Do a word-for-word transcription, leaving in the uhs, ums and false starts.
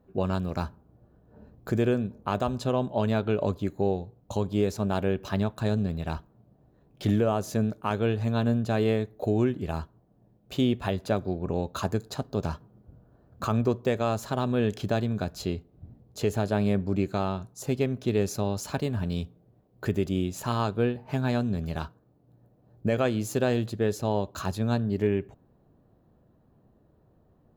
원하노라. 그들은 아담처럼 언약을 어기고 거기에서 나를 반역하였느니라. 길르앗은 악을 행하는 자의 고을이라. 피 발자국으로 가득 찼도다. 강도 떼가 사람을 기다림같이 제사장의 무리가 세겜길에서 살인하니 그들이 사악을 행하였느니라. 내가 이스라엘 집에서 가증한 일을